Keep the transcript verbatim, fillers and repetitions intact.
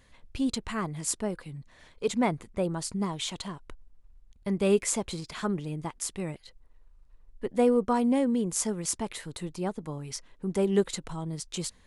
Peter Pan has spoken. It meant that they must now shut up. And they accepted it humbly in that spirit. But they were by no means so respectful to the other boys, whom they looked upon as just